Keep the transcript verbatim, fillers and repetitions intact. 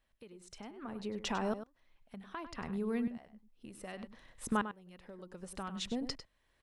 "It is ten, my dear child, and high time you were in bed," he said, smiling at her look of astonishment.